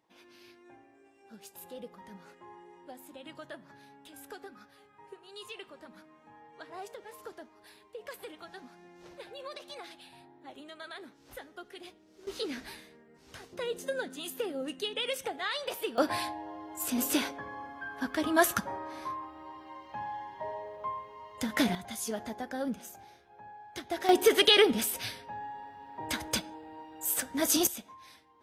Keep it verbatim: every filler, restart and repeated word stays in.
押し付けることも忘れることも消すことも踏みにじることも笑い飛ばすことも美化することも何もできない。ありのままの残酷で無比なたった一度の人生を受け入れるしかないんですよ。先生、わかりますか？だから私は戦うんです。戦い続けるんです。だってそんな人生